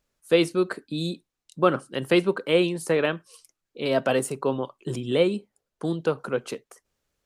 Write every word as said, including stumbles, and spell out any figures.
Facebook y, bueno, en Facebook e Instagram eh, aparece como liley punto crochet.